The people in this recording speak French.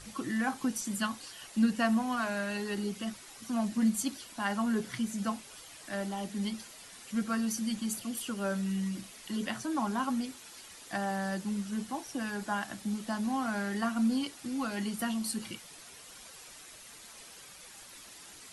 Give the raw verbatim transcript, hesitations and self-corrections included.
leur quotidien, notamment euh, les personnes en politique, par exemple le président euh, de la République. Je me pose aussi des questions sur euh, les personnes dans l'armée. Euh, donc je pense euh, par, notamment euh, l'armée ou euh, les agents secrets.